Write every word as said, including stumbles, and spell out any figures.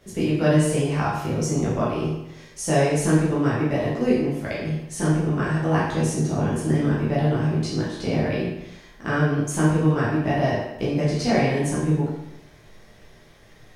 But you've got to see how it feels in your body. So some people might be better gluten-free. Some people might have a lactose intolerance and they might be better not having too much dairy. Um, some people might be better being vegetarian, and some people